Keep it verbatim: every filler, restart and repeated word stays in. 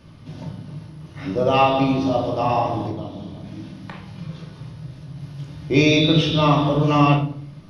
ददाति स पदान्तिकम्। हे कृष्णा करुणा